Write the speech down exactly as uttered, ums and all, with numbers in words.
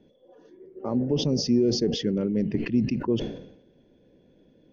Ambos han sido excepcionalmente críticos